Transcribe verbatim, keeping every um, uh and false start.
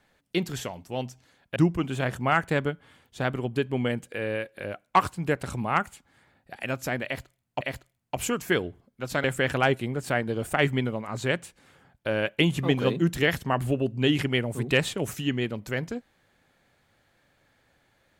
Interessant, want doelpunten zij gemaakt hebben, ze hebben er op dit moment uh, uh, achtendertig gemaakt. Ja, en dat zijn er echt, echt absurd veel. Dat zijn er vergelijking, dat zijn er uh, vijf minder dan A Z. Uh, eentje minder okay. dan Utrecht, maar bijvoorbeeld negen meer dan Vitesse of vier meer dan Twente.